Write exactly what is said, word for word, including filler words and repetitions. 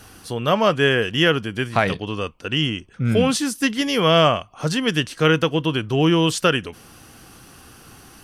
そう生でリアルで出てきたことだったり、はいうん、本質的には初めて聞かれたことで動揺したりとか